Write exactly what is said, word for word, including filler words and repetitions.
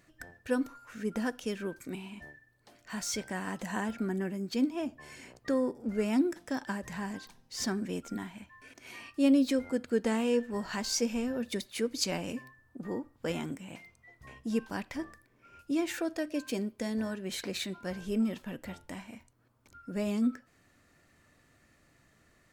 प्रमुख विधा के रूप में है। हास्य का आधार मनोरंजन है तो व्यंग का आधार संवेदना है। यानी जो गुदगुदाए वो हास्य है और जो चुभ जाए वो व्यंग है। ये पाठक या श्रोता के चिंतन और विश्लेषण पर ही निर्भर करता है। व्यंग